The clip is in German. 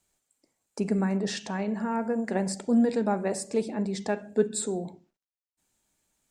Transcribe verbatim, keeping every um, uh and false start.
Die Gemeinde Steinhagen grenzt unmittelbar westlich an die Stadt Bützow.